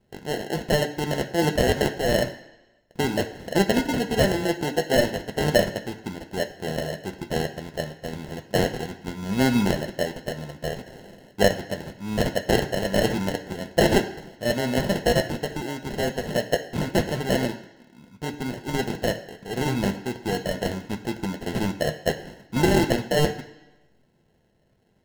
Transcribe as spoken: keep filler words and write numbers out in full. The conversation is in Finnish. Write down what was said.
tällainen puhutaan tässä kyllä. Mutta nyt on tilanne myös tässä, että tehdään tätä tutkimustyötä, tutkitaan tällaista mennällä tai tällaista lähdetään tällaista esimerkkiä. Niin tästä uutiselta, että tässä tällainen tutkimusyliopistoryhmän tutkijoita tällaisen tutkimuksen hinta, että